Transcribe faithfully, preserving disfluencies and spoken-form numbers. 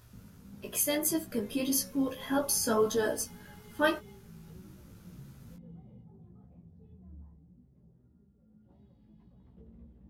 Extensive computer support helps soldiers fight